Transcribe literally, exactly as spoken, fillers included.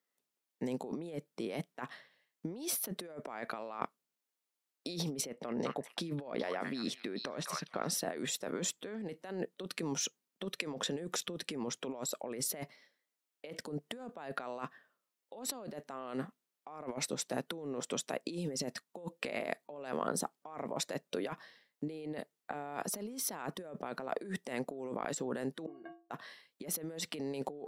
niin kuin miettiä, että missä työpaikalla ihmiset on niin kuin kivoja ja viihtyy toistensa kanssa ja ystävystyy. Niin tämän tutkimus, tutkimuksen yksi tutkimustulos oli se, että kun työpaikalla osoitetaan arvostusta ja tunnustusta, ihmiset kokee olevansa arvostettuja, niin äh, se lisää työpaikalla yhteenkuuluvaisuuden tunnetta. Ja se myöskin niin kuin